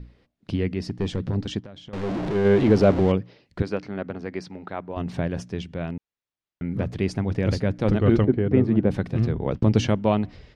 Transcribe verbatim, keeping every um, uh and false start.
kiegészítése vagy pontosítása, hogy ö, igazából közvetlenül ebben az egész munkában, fejlesztésben vett részt, nem volt érdekelt, hanem ő, ő pénzügyi befektető mm. volt. Pontosabban